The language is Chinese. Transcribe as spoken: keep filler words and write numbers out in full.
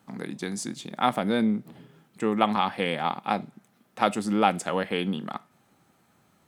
的一件事情啊，反正就让他黑啊啊，他就是烂才会黑你嘛。